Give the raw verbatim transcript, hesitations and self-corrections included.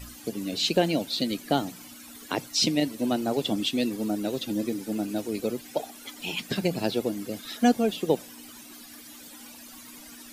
거든요. 시간이 없으니까 아침에 누구 만나고 점심에 누구 만나고 저녁에 누구 만나고 이거를 빽하게 다 적었는데 하나도 할 수가 없어요.